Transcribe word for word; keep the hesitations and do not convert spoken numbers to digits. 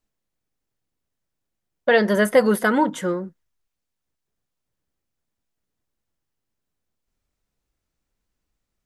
Pero entonces te gusta mucho.